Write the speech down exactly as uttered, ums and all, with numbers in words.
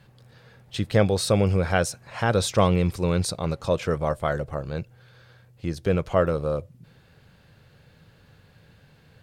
Chief Campbell is someone who has had a strong influence on the culture of our fire department. He's been a part of a